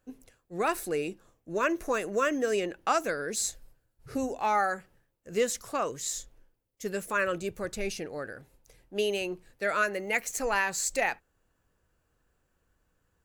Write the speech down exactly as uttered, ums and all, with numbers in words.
roughly one point one million others who are this close to the final deportation order, meaning they're on the next to last step.